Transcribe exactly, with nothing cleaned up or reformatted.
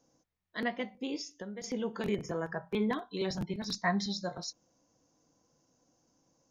En aquest pis també s'hi localitza la capella i les antigues estances de recepta.